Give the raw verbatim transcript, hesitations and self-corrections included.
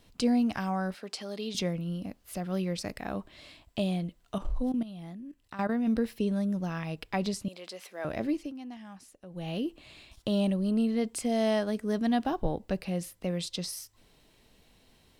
during our fertility journey several years ago. And oh man, I remember feeling like I just needed to throw everything in the house away, and we needed to like live in a bubble because there was just